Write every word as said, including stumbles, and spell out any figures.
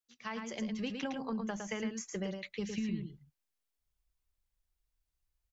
Persönlichkeitsentwicklung und das Selbstwertgefühl.